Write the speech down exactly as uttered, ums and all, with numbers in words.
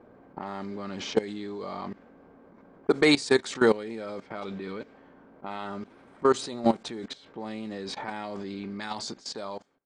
I'm going to show you um, the basics really of how to do it. Um, first thing I want to explain is how the mouse itself